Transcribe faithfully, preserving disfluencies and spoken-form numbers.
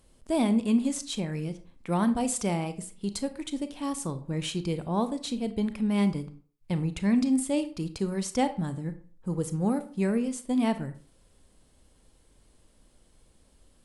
Then in his chariot, drawn by stags, he took her to the castle, where she did all that she had been commanded, and returned in safety to her stepmother, who was more furious than ever.